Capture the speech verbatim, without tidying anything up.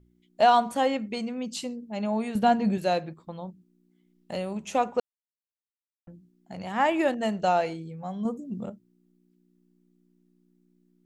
E, Antalya benim için hani o yüzden de güzel bir konum. Hani uçakla hani her yönden daha iyiyim, anladın mı?